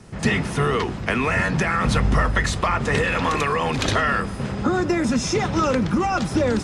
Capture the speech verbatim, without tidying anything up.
Dig through, and land down's a perfect spot to hit them on their own turf. Heard there's a shitload of grubs there.